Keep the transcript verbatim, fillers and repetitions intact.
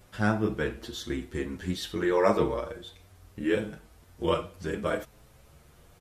have a bed to sleep in, peacefully or otherwise. Yeah, what, they buy